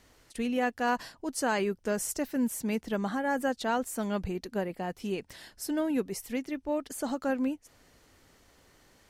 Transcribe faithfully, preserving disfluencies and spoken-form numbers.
अस्ट्रेलियाका उच्च आयुक्त स्टेफन स्मिथ र महाराजा चार्ल्ससँग भेट गरेका थिए। सुनौ यो विस्तृत रिपोर्ट सहकर्मी